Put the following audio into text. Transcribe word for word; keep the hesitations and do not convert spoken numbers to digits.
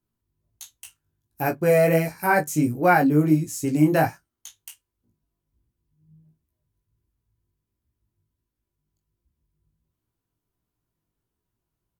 Àpẹẹrẹ háàtì wà lórí sìlíndà.